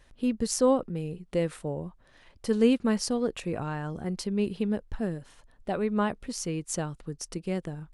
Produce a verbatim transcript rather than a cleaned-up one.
He besought me, therefore, to leave my solitary isle and to meet him at Perth, that we might proceed southwards together.